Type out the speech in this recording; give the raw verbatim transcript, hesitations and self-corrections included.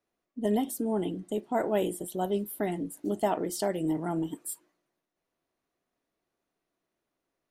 The next morning, they part ways as loving friends without restarting their romance.